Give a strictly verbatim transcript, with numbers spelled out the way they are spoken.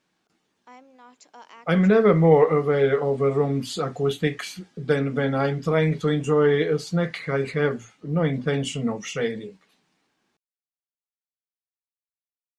I'm not a actor. I'm never more aware of a room's acoustics than when I'm trying to enjoy a snack I have no intention of sharing.